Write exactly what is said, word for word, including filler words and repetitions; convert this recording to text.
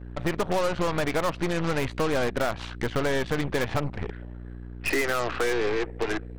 Ciertos jugadores sudamericanos tienen una historia detrás que suele ser interesante. Sí, no, fue por el,